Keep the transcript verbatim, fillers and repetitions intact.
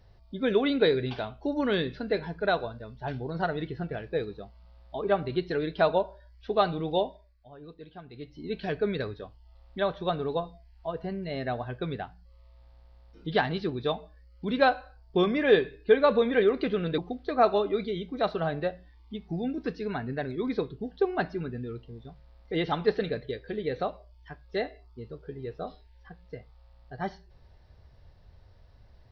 이걸 노린 거예요. 그러니까 구분을 선택할 거라고 잘 모르는 사람이 이렇게 선택할 거예요. 그죠? 어, 이러면 되겠지라고 이렇게 하고 추가 누르고 어, 이것도 이렇게 하면 되겠지 이렇게 할 겁니다. 그죠? 이라고 추가 누르고 어 됐네 라고 할 겁니다. 이게 아니죠. 그죠? 우리가 범위를 결과 범위를 이렇게 줬는데 국적하고 여기에 입구 좌수를 하는데 이 구분부터 찍으면 안 된다는 거예요. 여기서부터 국적만 찍으면 된다. 이렇게. 그죠? 그러니까 얘 잘못됐으니까 어떻게 해요? 클릭해서 삭제, 얘도 클릭해서 삭제. 자, 다시